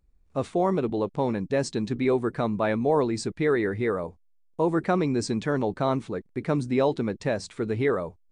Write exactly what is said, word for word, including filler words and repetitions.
A formidable opponent destined to be overcome by a morally superior hero. Overcoming this internal conflict becomes the ultimate test for the hero.